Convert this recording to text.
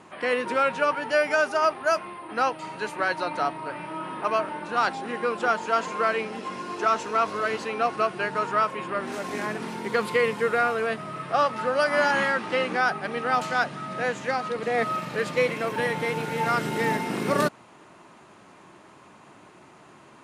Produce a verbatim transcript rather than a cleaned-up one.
Katie's gonna jump it. There he goes. Oh, nope. Nope. Just rides on top of it. How about Josh? Here goes Josh. Josh is riding. Josh and Ralph are racing. Nope, nope. There goes Ralph. He's right behind him. Here comes Katie through the alleyway. Oh, we're looking out here. Katie got. I mean, Ralph got. There's Josh over there. There's Katie over there. Katie being awesome here.